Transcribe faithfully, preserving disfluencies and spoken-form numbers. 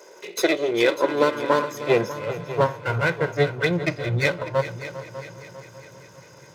Чӗлхине ӑнланман средство сывлаттана кӗрсен мӗн теприне ӑнланни.